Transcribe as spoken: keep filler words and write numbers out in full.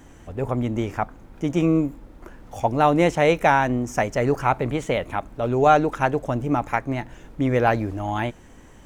ด้วยความยินดีครับจริงๆของเราเนี่ยใช้การใส่ใจลูกค้าเป็นพิเศษครับเรารู้ว่าลูกค้าทุกคนที่มาพักเนี่ยมีเวลาอยู่น้อย